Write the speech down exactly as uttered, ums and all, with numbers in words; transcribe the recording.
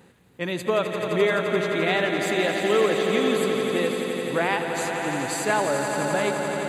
In his book, Mere Christianity, C S Lewis uses this rats in the cellar to make